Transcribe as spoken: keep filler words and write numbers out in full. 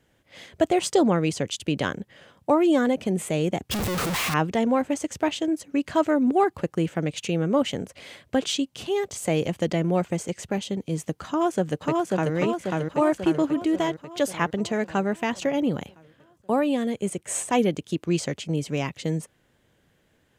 But there's still more research to be done. Oriana can say that people who have dimorphous expressions recover more quickly from extreme emotions, but she can't say if the dimorphous expression is the cause of the quick cause recovery, of the recovery, or if people who do that just happen to recover faster anyway. Oriana is excited to keep researching these reactions